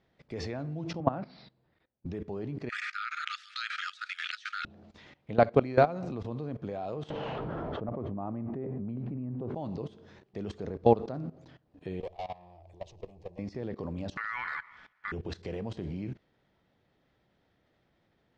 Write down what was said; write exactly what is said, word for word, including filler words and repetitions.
que sean mucho más de poder incrementar los fondos empleados a nivel nacional. En la actualidad, los fondos empleados son aproximadamente mil quinientos fondos, de los que reportan eh, a la Superintendencia de la Economía Superior, pero pues queremos seguir